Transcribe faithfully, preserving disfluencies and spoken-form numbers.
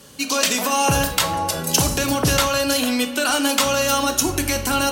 कोई दीवार छोटे मोटे रोले नहीं मित्रा ने गोले आवा छूट के थाना